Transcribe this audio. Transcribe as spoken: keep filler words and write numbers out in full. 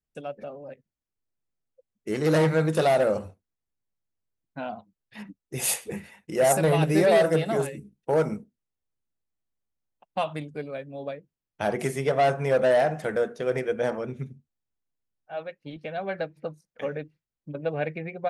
चलाता हूँ भाई। डेली लाइफ में भी चला रहे हो? हाँ। ये इससे आपने हिंट दी बातें है भी और होती है ना कंफ्यूज की। भाई। फोन? हाँ बिल्कुल भाई, मोबाइल। हर किसी के पास नहीं होता यार, छोटे बच्चों को नहीं देते हैं फोन। अबे ठीक है ना, बट अब तो थोड़े, मतलब हर किसी के पास